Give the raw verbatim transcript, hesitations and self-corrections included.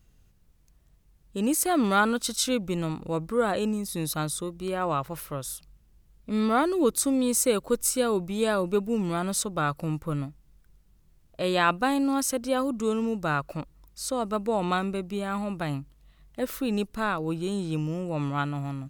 Yɛnni sɛ mmara no kyekyere binom wɔ bere a ɛnni nsunsuansoɔ biara wɔ afoforo so. Mmara no wɔ tumi sɛ ɛkɔtia obiara a obebu mmara no so baako mpo no. Ɛyɛ aban no asɛde ahodoɔ no mu baako sɛ ɔbɛbɔ ɔman ba biara ho ban afiri nnipa a wɔyɛ nyiyimu wɔ mmara no ho no.